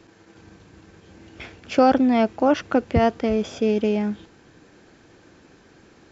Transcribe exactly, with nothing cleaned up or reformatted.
черная кошка пятая серия